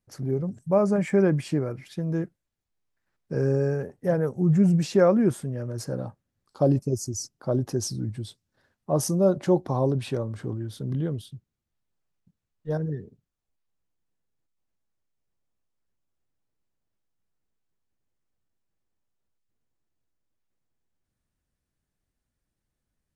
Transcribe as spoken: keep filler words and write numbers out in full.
katılıyorum. Bazen şöyle bir şey var. Şimdi e, yani ucuz bir şey alıyorsun ya mesela. Kalitesiz, kalitesiz ucuz. Aslında çok pahalı bir şey almış oluyorsun biliyor musun? Yani